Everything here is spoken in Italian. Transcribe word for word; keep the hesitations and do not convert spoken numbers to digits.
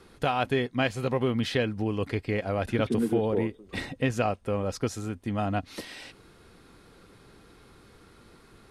ma è stata proprio Michelle Bullock che aveva tirato fuori esatto la scorsa settimana.